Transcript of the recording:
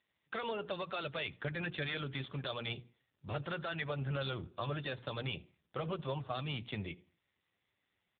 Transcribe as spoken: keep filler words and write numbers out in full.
అక్రమ తవ్వకాలపై కఠిన చర్యలు తీసుకుంటామని, భద్రతా నిబంధనలు అమలు చేస్తామని ప్రభుత్వం హామీ ఇచ్చింది.